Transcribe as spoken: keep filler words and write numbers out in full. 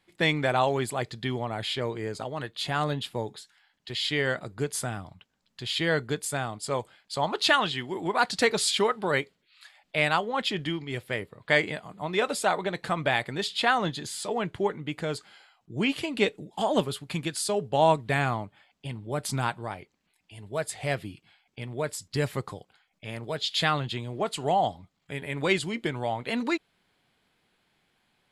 thing that I always like to do on our show is I want to challenge folks to share a good sound, to share a good sound. So, so I'm going to challenge you. We're, we're about to take a short break, and I want you to do me a favor, okay? On the other side, we're going to come back, and this challenge is so important because we can get, all of us, we can get so bogged down in what's not right, in what's heavy, in what's difficult, and what's challenging, and what's wrong, in, in ways we've been wronged. And we